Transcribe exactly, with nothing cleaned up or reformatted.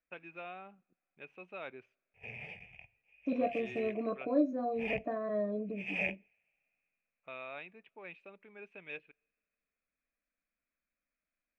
especializar nessas áreas. Você já pensou em alguma pra... coisa ou ainda tá em dúvida? Ah, ainda, tipo, a gente tá no primeiro semestre.